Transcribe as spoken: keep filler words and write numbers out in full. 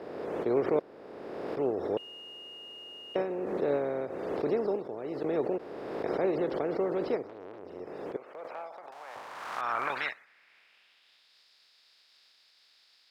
比如说入火，呃，普京总统啊一直没有公，还有一些传说说健康问题，比如说他会不会啊露面。